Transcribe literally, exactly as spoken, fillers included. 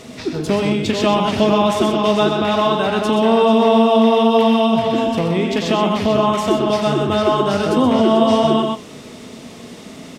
تویی که شاه خراسان بود برادر تو، تویی که شاه خراسان بود برادر تو.